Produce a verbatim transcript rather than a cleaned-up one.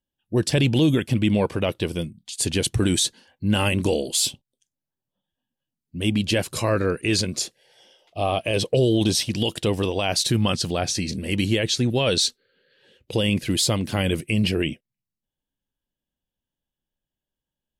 where Teddy Blueger can be more productive than to just produce nine goals. Maybe Jeff Carter isn't uh, as old as he looked over the last two months of last season. Maybe he actually was playing through some kind of injury.